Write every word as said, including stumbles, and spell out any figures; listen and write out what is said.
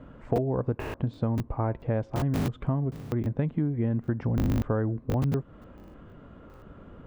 four of the Darkness Zone podcast. I'm your host, Comic Cody, and thank you again for joining me for a wonderful